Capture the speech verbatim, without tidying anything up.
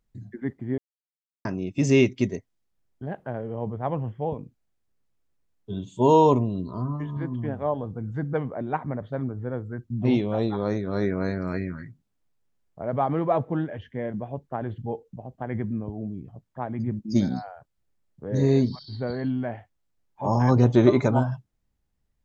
في زيت كتير. يعني في زيت كده. لا هو بيتعمل في الفرن. الفرن، مفيش زيت فيها اه. خالص، ده الزيت ده بيبقى اللحمه نفسها اللي منزله الزيت، الدهون ايوه بتاع ايوه اللحمه. ايوه ايوه ايوه ايوه ايوه. انا بعمله بقى بكل الاشكال، بحط عليه سجق، بحط عليه جبنه رومي، بحط عليه دي جبنه آه، دي موتزاريلا، بحط اه، عليه جاب لي ريقي بسطرمه. كمان.